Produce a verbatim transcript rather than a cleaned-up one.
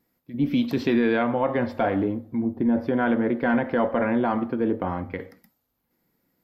L'edificio è sede della Morgan Stanley, multinazionale americana che opera nell'ambito delle banche.